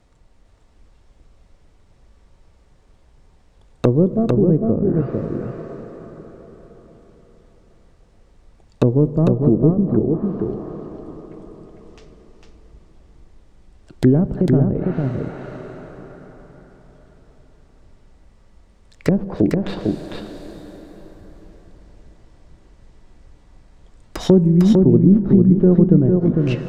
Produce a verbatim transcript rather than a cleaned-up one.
Repas pour l'école. Repas pour hôpitaux. Plat préparé. Casse-croûte. Produit pour distributeur automatique.